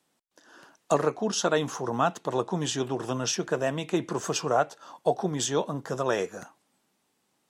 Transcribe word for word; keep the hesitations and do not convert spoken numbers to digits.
El recurs serà informat per la Comissió d'Ordenació Acadèmica i Professorat o comissió en què delegue.